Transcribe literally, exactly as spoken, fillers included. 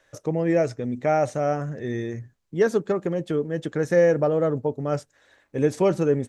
comodidades que en mi casa. Eh, y eso creo que me ha hecho, me ha hecho crecer, valorar un poco más el esfuerzo de mis